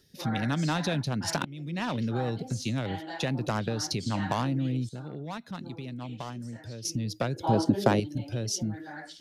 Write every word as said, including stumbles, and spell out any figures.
for me. And I mean, I don't understand. I mean, we now in the world, as you know, of gender diversity, of non-binary level, why can't you be a non-binary person who's both a person of faith and a person